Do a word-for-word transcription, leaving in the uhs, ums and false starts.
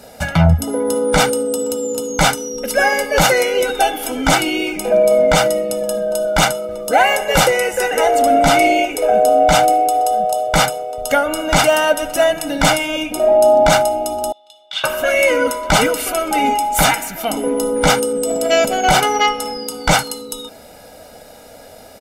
It's Wednesday, you meant for me. Random days and ends when we come together tenderly. For you, you for me, saxophone.